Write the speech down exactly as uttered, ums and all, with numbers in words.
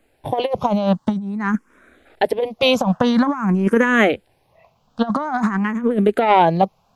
เขาเรียกภายในปีนี้นะอาจจะเป็นปีสองปีระหว่างนี้ก็ได้เราก็หางานทำอื่นไปก่อนแล้ว